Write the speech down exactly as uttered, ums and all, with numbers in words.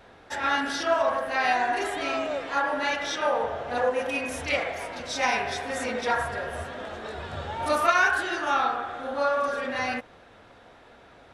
I'm sure that they are listening and will make sure they will begin steps to change this injustice. For far too long, the world has remained